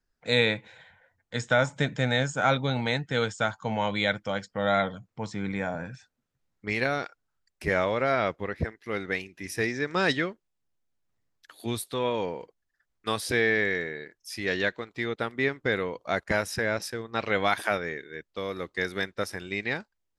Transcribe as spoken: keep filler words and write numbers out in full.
Eh, ¿estás, te- tenés algo en mente o estás como abierto a explorar posibilidades? Mira que ahora, por ejemplo, el veintiséis de mayo, justo, no sé si allá contigo también, pero acá se hace una rebaja de, de todo lo que es ventas en línea.